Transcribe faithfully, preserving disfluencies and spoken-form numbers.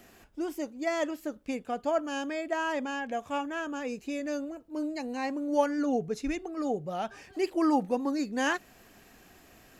รู้สึกแย่รู้สึกผิดขอโทษมาไม่ได้มาเดี๋ยวคราวหน้ามาอีกทีนึงมึงอย่างไงมึงวนลูปชีวิตมึงลูปเหรอนี่กูลูปกว่ามึงอีกนะ